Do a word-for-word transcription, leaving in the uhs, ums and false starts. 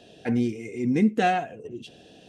يعني إن أنت